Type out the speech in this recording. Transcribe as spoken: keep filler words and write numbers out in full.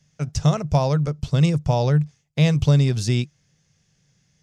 a ton of Pollard, but plenty of Pollard and plenty of Zeke.